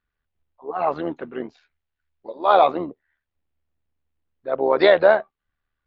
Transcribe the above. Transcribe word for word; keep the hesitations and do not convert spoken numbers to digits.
والله العظيم انت برنس. والله العظيم. ده ابو وديع ده